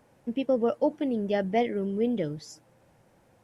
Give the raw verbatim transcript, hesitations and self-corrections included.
And people were opening their bedroom windows.